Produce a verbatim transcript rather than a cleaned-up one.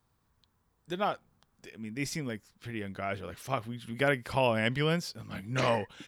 they're not. I mean, they seem like pretty young guys. They're like, fuck, we we gotta call an ambulance. I'm like, no,